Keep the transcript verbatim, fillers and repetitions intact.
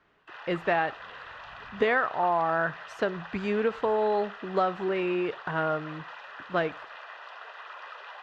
is that there are some beautiful, lovely, um, like